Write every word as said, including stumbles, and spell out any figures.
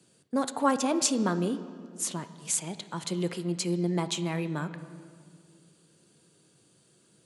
Not quite empty, Mummy, Slightly said, after looking into an imaginary mug.